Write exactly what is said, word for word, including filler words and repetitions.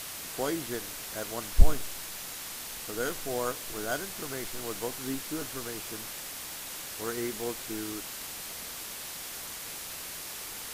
equation at one point. So therefore, with that information, with both of these two information, we're able to